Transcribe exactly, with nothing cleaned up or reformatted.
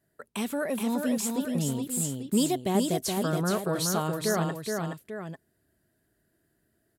Ever-evolving sleep needs. Need a bed that's firmer or softer on